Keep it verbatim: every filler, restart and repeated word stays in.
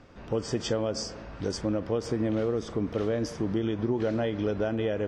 Podsjećam vas da smo na posljednjem evropskom prvenstvu bili druga najgledanija